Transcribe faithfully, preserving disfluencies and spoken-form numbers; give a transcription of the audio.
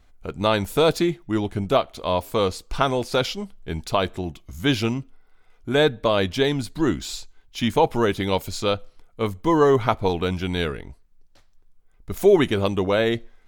At nine thirty we will conduct our first panel session entitled Vision, led by James Bruce, Chief Operating Officer of Buro Happold Engineering. Before we get underway,